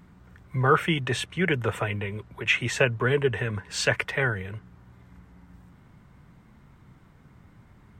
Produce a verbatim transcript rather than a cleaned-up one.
Murphy disputed the finding, which he said branded him sectarian.